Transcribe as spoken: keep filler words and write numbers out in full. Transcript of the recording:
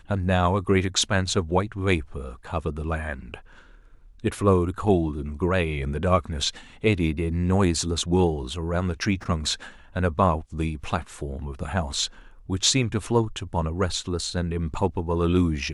and now a great expanse of white vapor covered the land. It flowed cold and grey in the darkness, eddied in noiseless whirls around the tree trunks and about the platform of the house, which seemed to float upon a restless and impalpable illusion